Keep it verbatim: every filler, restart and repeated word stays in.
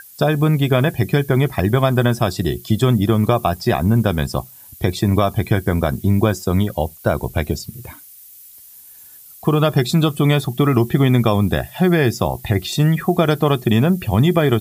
짧은 기간에 백혈병이 발병한다는 사실이 기존 이론과 맞지 않는다면서 백신과 백혈병 간 인과성이 없다고 밝혔습니다. 코로나 백신 접종의 속도를 높이고 있는 가운데 해외에서 백신 효과를 떨어뜨리는 변이 바이러스